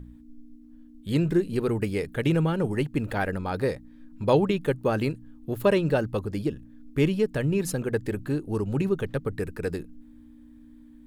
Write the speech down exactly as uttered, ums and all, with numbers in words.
இன்று இவருடைய கடினமான உழைப்பின் காரணமாக, பௌடீ கட்வாலின் உஃபரைங்கால் பகுதியில் பெரிய தண்ணீர் சங்கடத்திற்கு ஒரு முடிவு கட்டப்பட்டிருக்கிறது.